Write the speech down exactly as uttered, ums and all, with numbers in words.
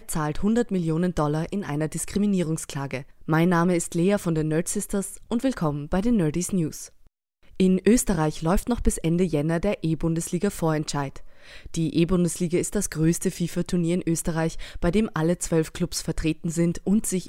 zahlt hundert Millionen Dollar in einer Diskriminierungsklage. Mein Name ist Lea von den Nerd Sisters und willkommen bei den Nerdies News. In Österreich läuft noch bis Ende Jänner der E-Bundesliga-Vorentscheid. Die E-Bundesliga ist das größte FIFA-Turnier in Österreich, bei dem alle zwölf Clubs vertreten sind und sich